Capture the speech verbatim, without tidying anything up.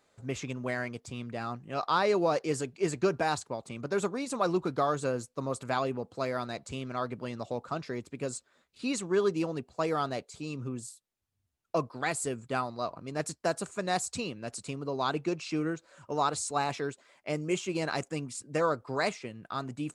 Michigan wearing a team down. You know, Iowa is a is a good basketball team, but there's a reason why Luka Garza is the most valuable player on that team and arguably in the whole country. It's because he's really the only player on that team who's aggressive down low. I mean, that's a, that's a finesse team. That's a team with a lot of good shooters, a lot of slashers, and Michigan, I think their aggression on the defense